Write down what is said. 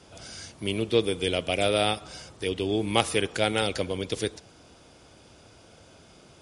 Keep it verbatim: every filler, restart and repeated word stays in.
Minutos desde la parada de autobús más cercana al campamento festival.